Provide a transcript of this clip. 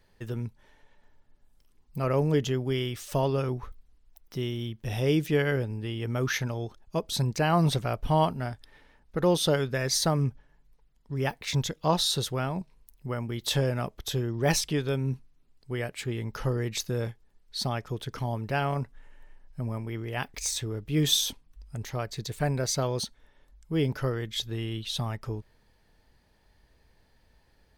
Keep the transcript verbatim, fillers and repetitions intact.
them. Not only do we follow the behavior and the emotional ups and downs of our partner, but also there's some reaction to us as well. When we turn up to rescue them, we actually encourage the cycle to calm down. And when we react to abuse and try to defend ourselves, we encourage the cycle.